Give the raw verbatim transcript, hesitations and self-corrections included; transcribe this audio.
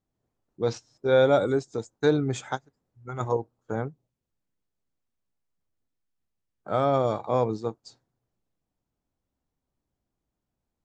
بس آه، لا لسه ستيل مش حاسس ان انا هوك، فاهم؟ اه اه بالظبط.